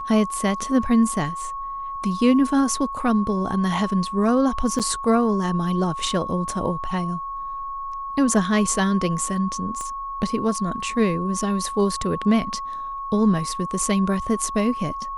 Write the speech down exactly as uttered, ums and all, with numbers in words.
I had said to the princess, "The universe will crumble and the heavens roll up as a scroll ere my love shall alter or pale." It was a high-sounding sentence, but it was not true, as I was forced to admit, almost with the same breath that spoke it.